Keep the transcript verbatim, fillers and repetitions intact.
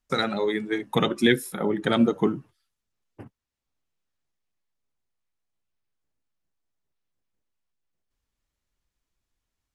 مثلا، او الكره بتلف او الكلام ده كله.